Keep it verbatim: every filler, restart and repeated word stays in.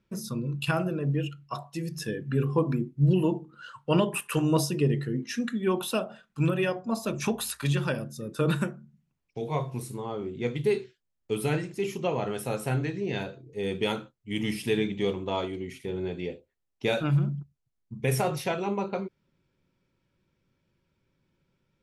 insanın kendine bir aktivite, bir hobi bulup ona tutunması gerekiyor. Çünkü yoksa bunları yapmazsak çok sıkıcı hayat zaten. Çok haklısın abi. Ya bir de özellikle şu da var. Mesela sen dedin ya e, ben yürüyüşlere gidiyorum daha yürüyüşlerine diye. Hı Ya hı. mesela dışarıdan bakan